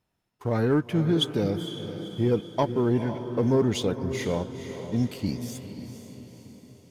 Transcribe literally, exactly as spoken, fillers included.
Prior to his death, he had operated a motorcycle shop in Keith.